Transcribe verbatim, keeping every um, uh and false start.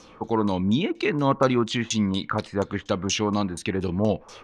ところの三重県のあたりを中心に活躍した武将なんですけれども、